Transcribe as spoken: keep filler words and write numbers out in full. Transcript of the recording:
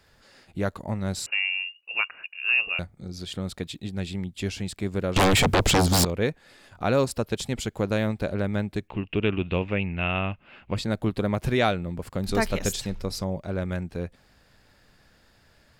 jak one ze Śląska na ziemi cieszyńskiej wyrażają się poprzez wzory, ale ostatecznie przekładają te elementy kultury ludowej na właśnie na kulturę materialną, bo w końcu tak ostatecznie jest. To są elementy